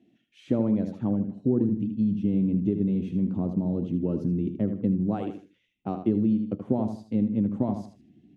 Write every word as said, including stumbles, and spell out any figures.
showing us how important the I Ching and divination and cosmology was in the in life, uh, elite across in, in across